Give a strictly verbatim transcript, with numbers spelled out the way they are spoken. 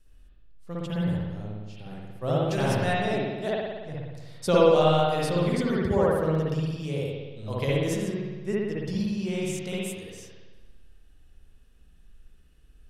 From China. From China. From China. Hey, yeah, yeah. So, uh, so here's a report from the D E A. Okay, this is the, the D E A states this.